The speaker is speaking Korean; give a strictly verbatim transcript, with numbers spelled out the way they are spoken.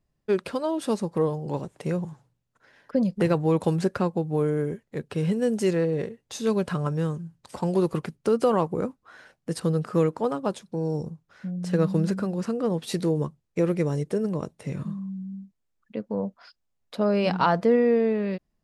켜놓으셔서 그런 것 같아요. 내가 그니까. 뭘 검색하고 뭘 이렇게 했는지를 추적을 당하면 광고도 그렇게 뜨더라고요. 근데 저는 그걸 꺼놔가지고 제가 검색한 거 음, 상관없이도 막 여러 개 많이 뜨는 것 같아요. 음. 그리고 저희 음, 아들